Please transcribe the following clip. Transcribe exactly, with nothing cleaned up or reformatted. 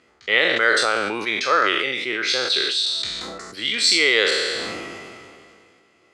and Maritime Moving Target Indicator Sensors. The U C A S